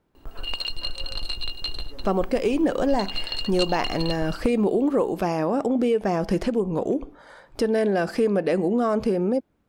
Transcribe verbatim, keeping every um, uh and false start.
Và một cái ý nữa là nhiều bạn khi mà uống rượu vào, uống bia vào thì thấy buồn ngủ. Cho nên là khi mà để ngủ ngon thì mấy